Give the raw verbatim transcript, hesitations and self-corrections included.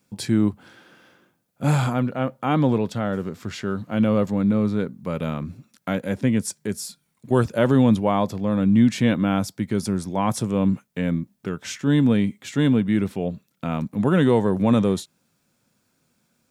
to, uh, I'm I'm a little tired of it for sure. I know everyone knows it, but um, I, I think it's it's worth everyone's while to learn a new chant mass because there's lots of them and they're extremely, extremely beautiful. Um, and we're going to go over one of those